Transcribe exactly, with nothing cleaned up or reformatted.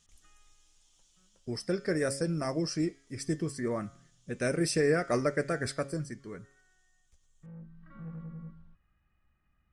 Ustelkeria zen nagusi instituzioan, eta herri xeheak aldaketak eskatzen zituen.